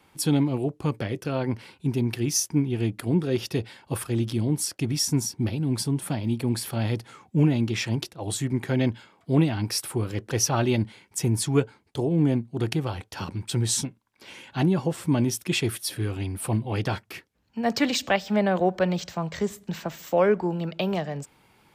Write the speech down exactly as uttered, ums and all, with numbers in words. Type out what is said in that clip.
zu einem Europa beitragen, in dem Christen ihre Grundrechte auf Religions-, Gewissens-, Meinungs- und Vereinigungsfreiheit uneingeschränkt ausüben können, ohne Angst vor Repressalien, Zensur, Drohungen oder Gewalt haben zu müssen. Anja Hoffmann ist Geschäftsführerin von EUDAC. Natürlich sprechen wir in Europa nicht von Christenverfolgung im engeren Sinne.